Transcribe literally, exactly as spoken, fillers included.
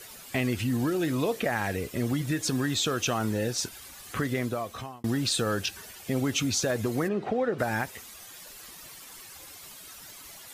And if you really look at it, and we did some research on this, pregame dot com research, in which we said the winning quarterback